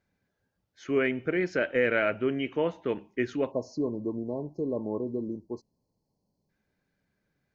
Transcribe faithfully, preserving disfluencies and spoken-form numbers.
Sua impresa era ad ogni costo e sua passione dominante l'amore dell'impossibile.